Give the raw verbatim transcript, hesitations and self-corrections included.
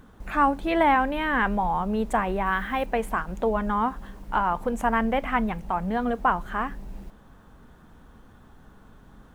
คราวที่แล้วเนี่ยหมอมีจ่ายยาให้ไปสามตัวเนาะเอ่อคุณสนันได้ทานอย่างต่อเนื่องหรือเปล่าคะ